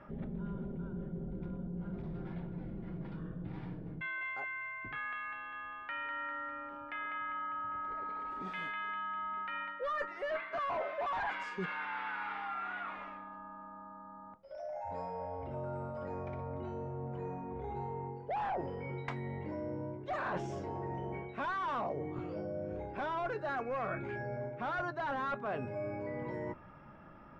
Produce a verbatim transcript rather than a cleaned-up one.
What in the what? Whoa! Yes! How? How did that work? How did that happen?